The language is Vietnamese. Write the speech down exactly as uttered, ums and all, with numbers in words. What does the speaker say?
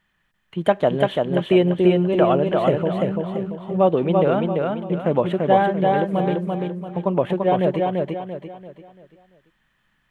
thì chắc chắn là chắc chắn là tiền tiền cái đó là nó sẽ không sẽ không sẽ không vào tuổi mình nữa mình nữa mình phải bỏ sức ra lúc mà mình lúc mà mình không còn bỏ sức ra nữa thì nữa thì